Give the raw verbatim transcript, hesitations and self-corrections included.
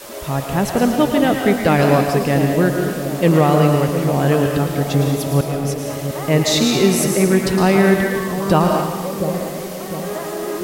podcast, but I'm helping out Creep Dialogues again, and we're in Raleigh, North Carolina with Doctor James Williams, and she is a retired doc